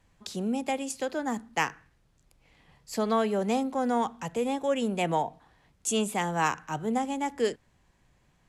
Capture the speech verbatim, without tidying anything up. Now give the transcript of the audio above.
金メダリストとなった。そのよねんごのアテネ五輪でも、陳さんは危なげなく